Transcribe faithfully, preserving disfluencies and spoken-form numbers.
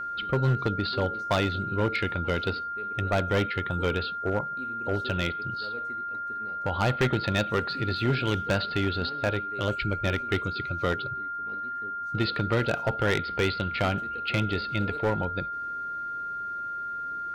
This problem could be solved by using rotary converters and vibratory converters or alternators. For high-frequency networks, it is usually best to use a static electromagnetic frequency converter. This converter operates based on ch changes in the form of the